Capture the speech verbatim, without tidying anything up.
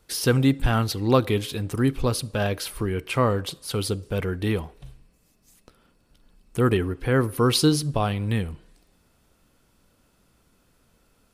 seventy pounds of luggage in three plus bags free of charge, so it's a better deal. thirty. Repair versus buying new.